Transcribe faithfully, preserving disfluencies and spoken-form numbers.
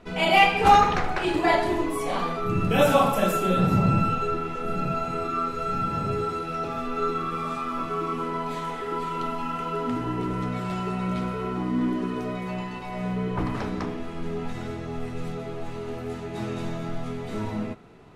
Ed ecco il duetto iniziale. Das Hochzeitsbild.